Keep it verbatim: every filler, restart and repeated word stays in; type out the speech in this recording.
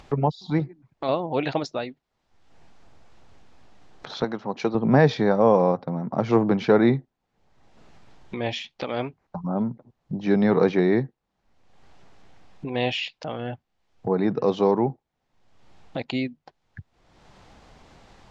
مصري. اه قول لي خمس لعيبه. بتسجل في ماتشات غ- ماشي، اه آه، تمام. اشرف بن شرقي. ماشي تمام. تمام. جونيور اجاييه. ماشي تمام. وليد ازارو. اكيد.